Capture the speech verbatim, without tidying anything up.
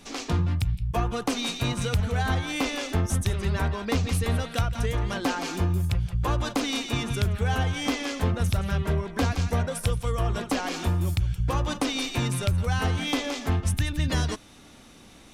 Poverty is a crime. Still me not gonna make me say no cop take my life. Poverty is a crime. That's why my poor black brother suffer all the time. Poverty is a crime.